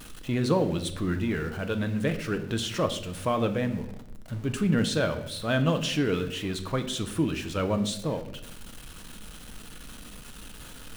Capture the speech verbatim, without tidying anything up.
She has always, poor dear, had an inveterate distrust of Father Benwell, and between ourselves, I am not sure that she is quite so foolish as I once thought.